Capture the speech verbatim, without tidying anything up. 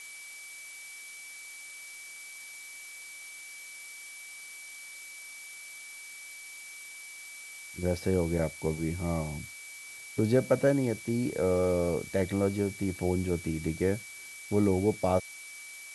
वैसे ही हो गया आपको भी, हाँ। तुझे पता नहीं, इतनी टेक्नोलॉजी होती, फ़ोन जो थी, ठीक है, वो लोगों पास